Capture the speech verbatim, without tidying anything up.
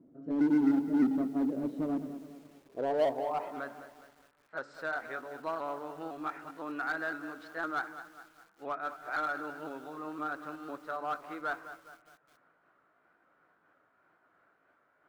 تميمة فقد أشرك. رواه أحمد. فالساحر ضرره محض على المجتمع، وأفعاله ظلمات متراكبة.